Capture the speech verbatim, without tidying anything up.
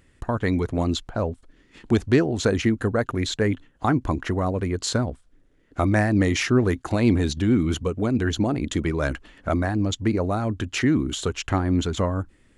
parting with one's pelf. With bills, as you correctly state, I'm punctuality itself. A man may surely claim his dues, but when there's money to be lent, a man must be allowed to choose such times as are